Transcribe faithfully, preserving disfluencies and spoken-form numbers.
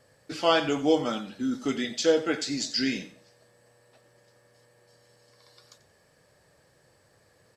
to find a woman who could interpret his dream.